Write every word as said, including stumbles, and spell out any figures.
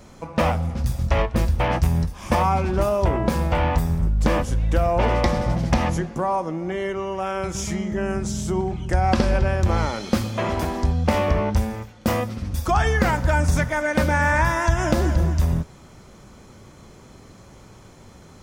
Hollow, tipsy dog. She brought the needle and she can su cabele man. Coira can se cabele man.